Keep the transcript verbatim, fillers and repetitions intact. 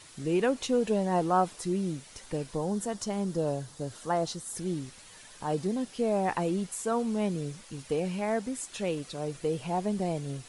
Little children I love to eat, their bones are tender, their flesh is sweet. I do not care I eat so many, if their hair be straight or if they haven't any.